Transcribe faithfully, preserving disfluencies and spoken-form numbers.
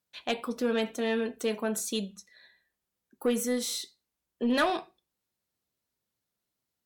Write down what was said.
é que ultimamente também tem acontecido coisas não...